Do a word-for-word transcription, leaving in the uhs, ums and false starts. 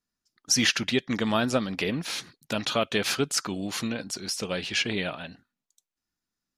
Sie studierten gemeinsam in Genf, dann trat der Fritz Gerufene ins österreichische Heer ein.